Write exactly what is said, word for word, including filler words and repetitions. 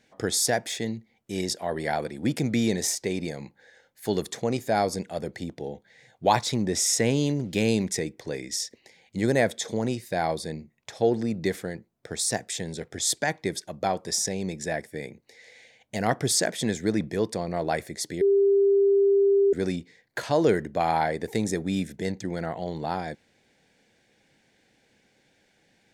Perception is our reality. We can be in a stadium full of twenty thousand other people watching the same game take place, and you're going to have twenty thousand totally different perceptions or perspectives about the same exact thing. And our perception is really built on our life experience, really colored by the things that we've been through in our own lives.